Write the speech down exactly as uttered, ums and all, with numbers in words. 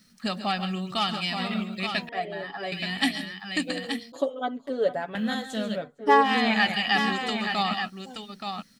เผื่อพลอยมันรู้ก่อนไงว่ามันเฮ้ยแปลกๆนะอะไรเงี้ยอะไรเงี้ยคนวันเกิดอ่ะมันน่าจะแบบใช่อาจจะแอบรู้ตัวก่อนแอบรู้ตัวก่อน